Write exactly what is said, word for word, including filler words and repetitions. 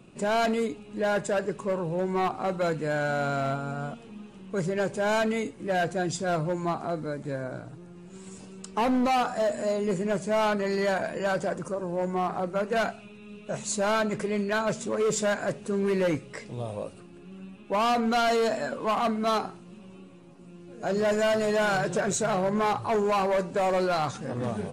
اثنتان لا تذكرهما أبدا واثنتان لا تنساهما أبدا. أما الاثنتان اللي لا تذكرهما أبدا إحسانك للناس وإساءتهم إليك. الله أكبر. وأما وأما اللذان لا تنساهما الله والدار الآخرة.